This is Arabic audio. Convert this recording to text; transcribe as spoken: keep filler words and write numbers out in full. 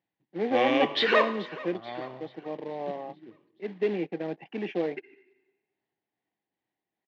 ليه بقالك كده يعني ما سافرتش آه. وطلعت بره؟ ايه الدنيا كده؟ ما تحكي لي شويه.